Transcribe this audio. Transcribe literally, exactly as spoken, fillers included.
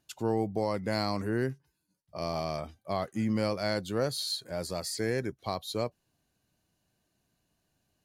scroll bar down here. Uh, our email address, as I said, it pops up